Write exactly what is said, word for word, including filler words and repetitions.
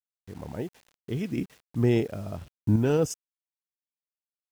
මමයි එහිදී මේ නර්ස්